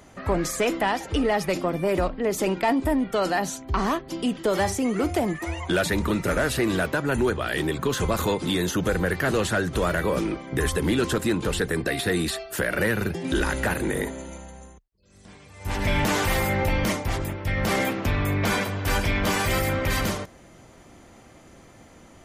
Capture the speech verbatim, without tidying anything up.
Con setas y las de cordero, les encantan todas. Ah, y todas sin gluten. Las encontrarás en La Tabla Nueva, en el Coso Bajo y en Supermercados Alto Aragón. Desde mil ochocientos setenta y seis, Ferrer, la carne.